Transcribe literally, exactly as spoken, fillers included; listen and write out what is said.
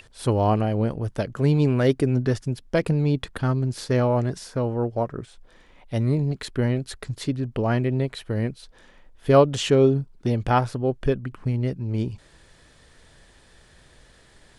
So on I went with that gleaming lake in the distance beckoned me to come and sail on its silver waters. And inexperience, conceited, blind inexperience, failed to show the impassable pit between it and me.